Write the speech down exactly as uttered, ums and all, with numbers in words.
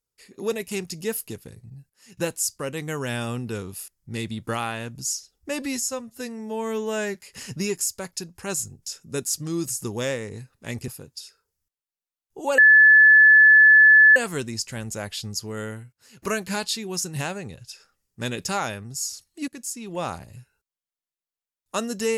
when it came to gift giving. That spreading around of maybe bribes, maybe something more like the expected present that smooths the way and give it. Whatever these transactions were, Brancacci wasn't having it, and at times you could see why. On the day